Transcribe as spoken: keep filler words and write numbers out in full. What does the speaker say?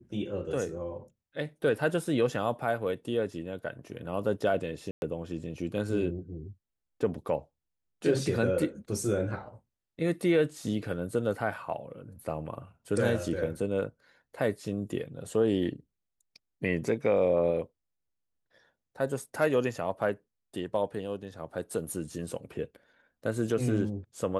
第二的时候，哎，对，他就是有想要拍回第二集那感觉，然后再加一点新的东西进去，但是嗯嗯，就不够，就写可能第的不是很好。因为第二集可能真的太好了，你知道吗？就那一对啊，集可能对啊，真的太经典了，所以你这个他就是他有点想要拍谍报片，又有点想要拍政治惊悚片，但是就是嗯，什么